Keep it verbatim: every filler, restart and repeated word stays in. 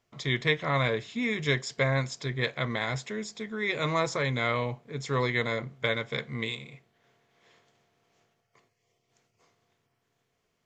to take on a huge expense to get a master's degree unless I know it's really going to benefit me.